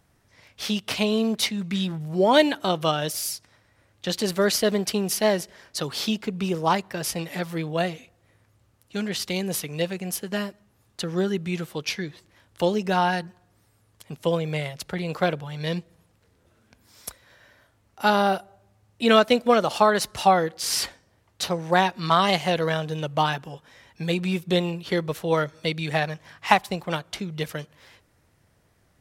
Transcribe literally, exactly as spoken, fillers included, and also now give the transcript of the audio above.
He came to be one of us, just as verse seventeen says, so he could be like us in every way. You understand the significance of that? It's a really beautiful truth. Fully God and fully man. It's pretty incredible, amen? Uh, you know, I think one of the hardest parts to wrap my head around in the Bible, maybe you've been here before, maybe you haven't. I have to think we're not too different.